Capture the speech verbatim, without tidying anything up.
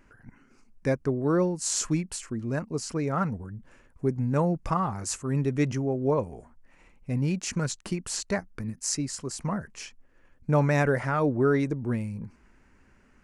that the world sweeps relentlessly onward with no pause for individual woe, and each must keep step in its ceaseless march, no matter how weary the brain.